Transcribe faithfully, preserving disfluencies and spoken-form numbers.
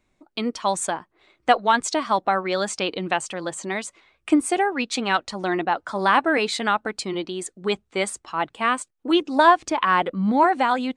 in Tulsa that wants to help our real estate investor listeners, consider reaching out to learn about collaboration opportunities with this podcast. We'd love to add more value